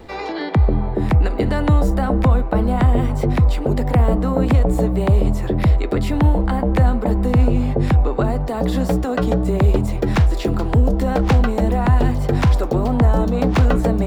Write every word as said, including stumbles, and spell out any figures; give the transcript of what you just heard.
Нам не дано с тобой понять, чему так радуется ветер, и почему от доброты бывают так жестоки дети. Зачем кому-то умирать, чтобы он нами был заметен?